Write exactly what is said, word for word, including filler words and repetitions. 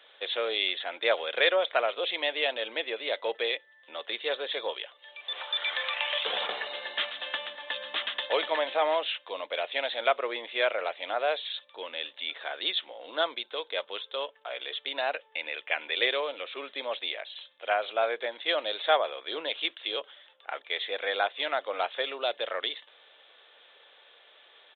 Soy Santiago Herrero, hasta las dos y media en el Mediodía COPE, Noticias de Segovia. Hoy comenzamos con operaciones en la provincia relacionadas con el yihadismo, un ámbito que ha puesto a El Espinar en el candelero en los últimos días. Tras la detención el sábado de un egipcio al que se relaciona con la célula terrorista